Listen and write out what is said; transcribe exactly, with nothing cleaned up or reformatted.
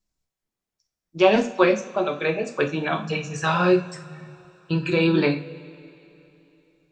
Ya después, cuando creces, pues sí, ¿no? Ya dices, ay, increíble.